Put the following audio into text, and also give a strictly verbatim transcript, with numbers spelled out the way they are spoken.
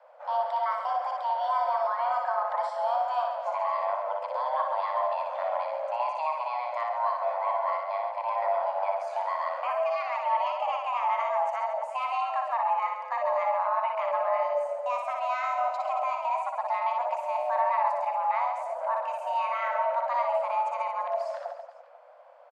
Eh, que la gente quería a Leonel Moreno como presidente. Claro, porque todos lo apoyaban bien. Ellos querían querían el cambio a Conderva, ya no querían el movimiento ciudadano. Es que la mayoría quería que ganara González. Sí había inconformidad cuando ganó Ricardo Morales. Ya sabía mucha gente de aquí de Zapotlanejo que se fueron a los tribunales, porque sí era muy poca la diferencia de votos.